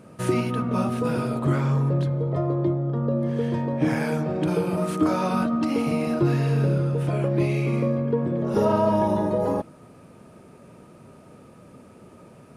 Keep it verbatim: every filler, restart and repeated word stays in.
Feet above the ground, hand of God, deliver me. Oh.